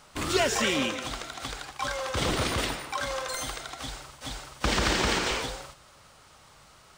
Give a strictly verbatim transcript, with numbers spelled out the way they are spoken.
Jesse!